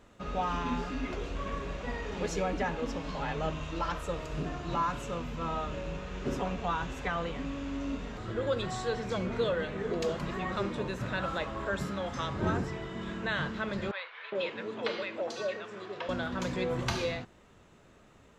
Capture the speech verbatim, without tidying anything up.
花，我喜欢加很多葱花。I love lots of lots of um, 葱花 scallion。如果你吃的是这种个人锅 ，if you come to this kind of like personal hot pot， 那他们就会一点的口味或一点的火锅呢，他们就会直接